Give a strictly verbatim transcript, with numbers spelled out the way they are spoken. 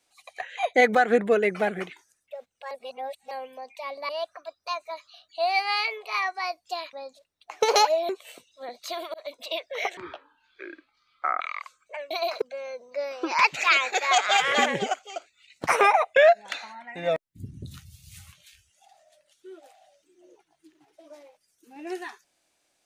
एक बार फिर बोल, एक बार फिर। एक पत्ता का हिरण का बच्चा